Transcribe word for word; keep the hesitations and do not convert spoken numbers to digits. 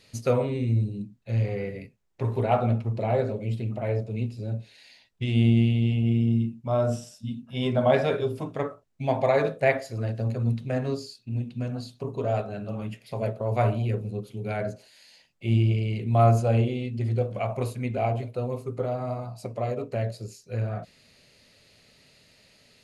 tão é, procurado, né, por praias. Obviamente tem praias bonitas, né? E, mas, e, e ainda mais eu fui para uma praia do Texas, né? Então que é muito menos, muito menos procurada, né? Normalmente o pessoal vai para o Havaí, alguns outros lugares. E, mas aí, devido à à proximidade, então eu fui para essa praia do Texas. É,